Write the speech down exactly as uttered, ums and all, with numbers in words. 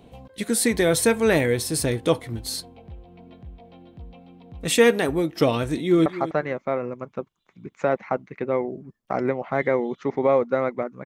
You can see there are several areas to save documents. A shared network drive that you صفحة تانية فعلا لما انت بتساعد حد كده وتعلمه حاجة وتشوفه بقى قدامك بعد ما